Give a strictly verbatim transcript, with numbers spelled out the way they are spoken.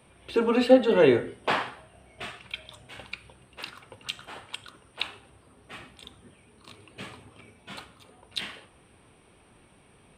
কিসের পুলিশ সাহায্য খাইও?